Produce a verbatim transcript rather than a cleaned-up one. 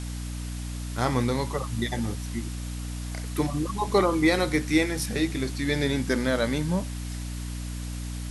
Ah, mondongo colombiano, sí. Tu mondongo colombiano que tienes ahí, que lo estoy viendo en internet ahora mismo.